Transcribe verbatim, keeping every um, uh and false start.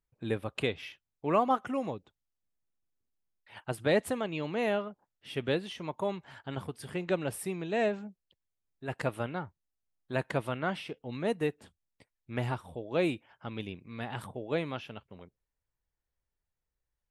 לבקש. הוא לא אמר כלום עוד. אז בעצם אני אומר שבאיזשהו מקום אנחנו צריכים גם לשים לב לכוונה, לכוונה שעומדת מאחורי המילים, מאחורי מה שאנחנו אומרים.